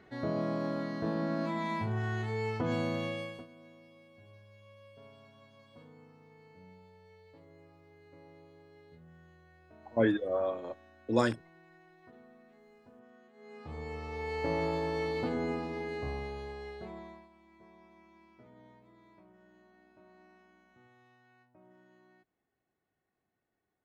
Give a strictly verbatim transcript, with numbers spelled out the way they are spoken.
Hayda. Ulan